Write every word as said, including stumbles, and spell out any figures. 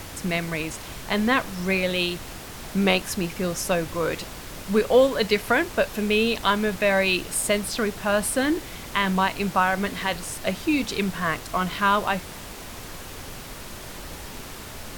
memories, and that really makes me feel so good. We all are different, but for me, I'm a very sensory person, and my environment has a huge impact on how I